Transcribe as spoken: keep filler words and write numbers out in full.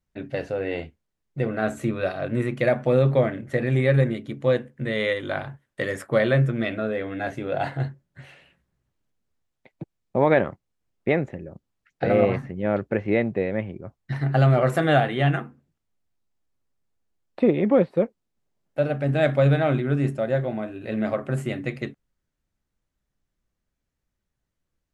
el peso de, de una ciudad. Ni siquiera puedo con ser el líder de mi equipo de, de la, de la escuela, entonces menos de una ciudad. ¿Cómo que no? Piénselo. A lo Usted, mejor, señor presidente de México. a lo mejor se me daría, ¿no? Sí, puede ser. De repente me puedes ver en los libros de historia como el, el mejor presidente que